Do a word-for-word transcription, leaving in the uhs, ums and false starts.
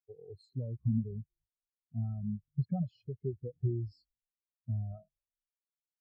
or slow comedy. Um, he's kind of strict that he's uh,